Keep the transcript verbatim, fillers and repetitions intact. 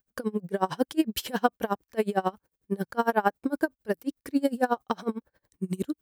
अस्माकं ग्राहकेभ्यः प्राप्तया नकारात्मकप्रतिक्रियया अहं निरुद्धः।